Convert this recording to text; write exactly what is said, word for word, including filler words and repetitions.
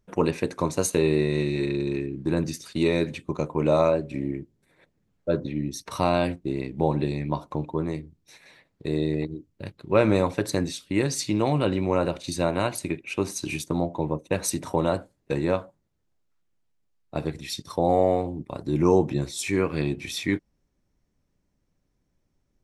Pour les fêtes comme ça, c'est de l'industriel, du Coca-Cola, du, pas du Sprite et bon, les marques qu'on connaît. Et ouais, mais en fait, c'est industriel. Sinon, la limonade artisanale, c'est quelque chose justement qu'on va faire citronnade d'ailleurs, avec du citron, bah, de l'eau bien sûr et du sucre.